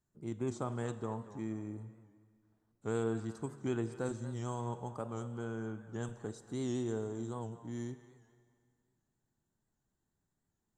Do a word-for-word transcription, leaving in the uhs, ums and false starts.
Et deux cents mètres, donc euh, euh, je trouve que les États-Unis ont, ont quand même euh, bien presté. Euh, ils ont eu